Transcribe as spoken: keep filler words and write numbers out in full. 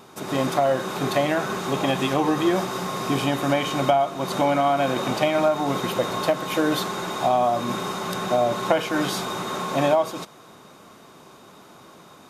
The entire container, looking at the overview, gives you information about what's going on at a container level with respect to temperatures, um, uh, pressures, and it also